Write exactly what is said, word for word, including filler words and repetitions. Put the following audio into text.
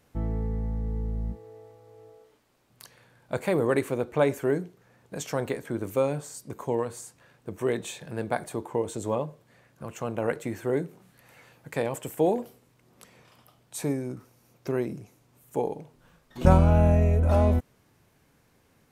Okay, we're ready for the playthrough. Let's try and get through the verse, the chorus, the bridge, and then back to a chorus as well. I'll try and direct you through. Okay, after four, two, three, four. Light of